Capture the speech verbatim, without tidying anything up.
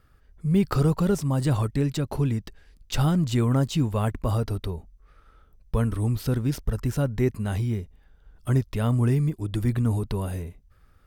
मी खरोखरच माझ्या हॉटेलच्या खोलीत छान जेवणाची वाट पाहत होतो, पण रूम सर्व्हिस प्रतिसाद देत नाहीये आणि त्यामुळे मी उद्विग्न होतो आहे.